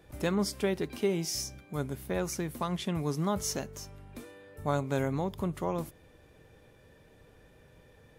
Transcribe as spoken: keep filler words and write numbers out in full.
Demonstrate a case where the failsafe function was not set, while the remote control of